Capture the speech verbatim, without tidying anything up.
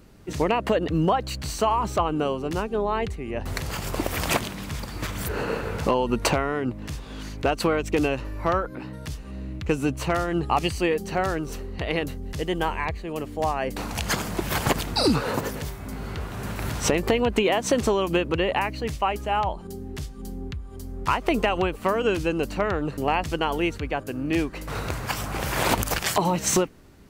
We're not putting much sauce on those, I'm not gonna lie to you. Oh, the turn. That's where it's gonna hurt. Because the turn, obviously it turns, and it did not actually want to fly. Same thing with the Essence a little bit, but it actually fights out. I think that went further than the turn. Last but not least, we got the Nuke. Oh, I slipped